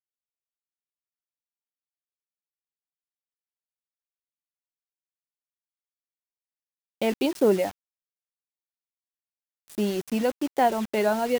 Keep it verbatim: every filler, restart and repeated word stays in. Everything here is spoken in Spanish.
El pin Zulia. Sí, sí lo quitaron, pero han abierto